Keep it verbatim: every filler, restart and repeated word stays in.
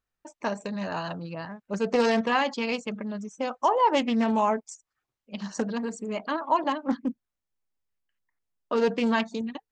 Estás en edad, amiga. O sea, te digo, de entrada llega y siempre nos dice, hola, baby, mi amor. Y nosotros así de, ah, hola. O sea, ¿te imaginas?